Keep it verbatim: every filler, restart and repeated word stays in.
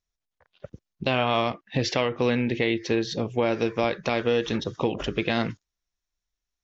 There are historical indicators of where the divergence of culture began.